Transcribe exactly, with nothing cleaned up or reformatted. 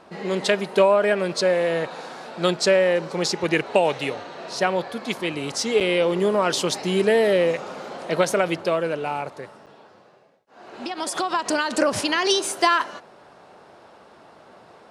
Non c'è vittoria, non c'è, non c'è, come si può dire, podio. Siamo tutti felici e ognuno ha il suo stile e questa è la vittoria dell'arte. Abbiamo scovato un altro finalista.